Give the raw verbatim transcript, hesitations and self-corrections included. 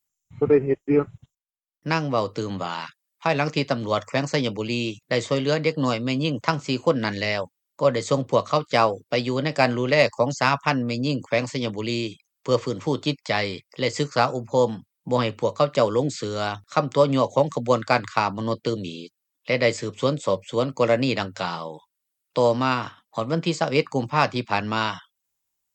บ่ได้เฮ็ดอยู่นางเว้าเติมว่าภายหลังที่ตำรวจแขวงไชยบุรีได้ช่วยเหลือเด็กน้อยแม่หญิงทั้งสี่คนนั้นแล้วก็ได้ส่งพวกเขาเจ้าไปอยู่ในการดูแลของสหพันธ์แม่หญิงแขวงไชยบุรีเพื่อฟื้นฟูจิตใจและศึกษาอบรมบ่ให้พวกเขาเจ้าหลงเสือคำตัวยั่วของขบวนการค้ามนุษย์ตื่มอีกและได้สืบสวนสอบสวนกรณีดังกล่าวต่อมาฮอดวันที่ยี่สิบเอ็ดกุมภาพันธ์ที่ผ่านมา